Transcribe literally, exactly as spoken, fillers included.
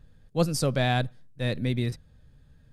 wasn't so bad that maybe